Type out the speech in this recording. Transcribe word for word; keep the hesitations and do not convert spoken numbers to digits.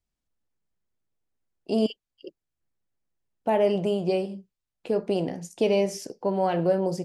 Y para el D J, ¿qué opinas? ¿Quieres como algo de música